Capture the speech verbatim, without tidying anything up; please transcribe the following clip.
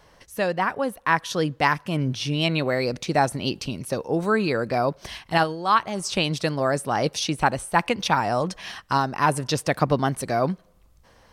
So that was actually back in January of two thousand eighteen, so over a year ago. And a lot has changed in Laura's life. She's had a second child um, as of just a couple months ago.